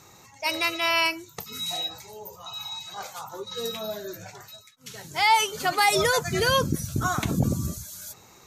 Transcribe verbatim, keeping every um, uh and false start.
땡땡땡. Hey, sabay look, look.